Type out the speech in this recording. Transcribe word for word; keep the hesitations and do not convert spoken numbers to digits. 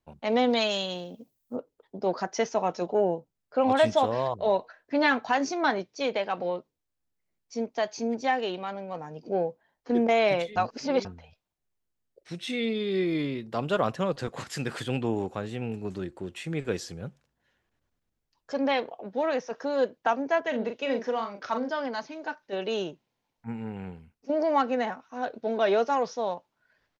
엠엠에이도 같이 했어가지고 그런 아, 걸 해서 진짜? 어 그냥 관심만 있지 내가 뭐 진짜 진지하게 임하는 건 아니고 근데 근데 나 굳이, 확실히 음, 비슷해. 굳이 남자를 안 태어나도 될 것 같은데 그 정도 관심도 있고 취미가 있으면? 근데 모르겠어. 그 남자들이 느끼는 그런 감정이나 생각들이 음, 음. 궁금하긴 해. 아, 뭔가 여자로서